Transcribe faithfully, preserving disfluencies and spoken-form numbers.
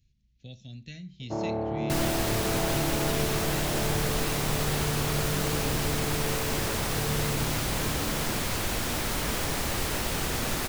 For content, he said create